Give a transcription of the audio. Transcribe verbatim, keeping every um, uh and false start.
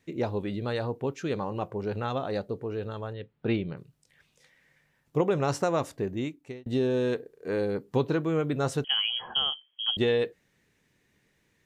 Ja ho vidím a ja ho počujem a on ma požehnáva a ja to požehnávanie príjmem. Problém nastáva vtedy, keď e, potrebujeme byť na svete, kde